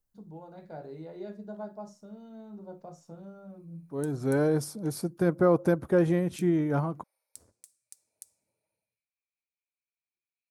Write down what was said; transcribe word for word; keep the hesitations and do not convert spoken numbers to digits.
muito boa, né, cara? E aí a vida vai passando, vai passando. Pois é, esse, esse tempo é o tempo que a gente arrancou